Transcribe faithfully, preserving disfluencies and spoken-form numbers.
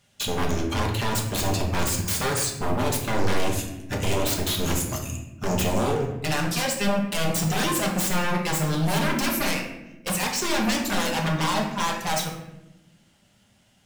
So the podcast presented by Success, where we explore life at the intersection of money. I'm Joel. And I'm Kirsten, and today's episode is a little different. It's actually a replay of a live podcast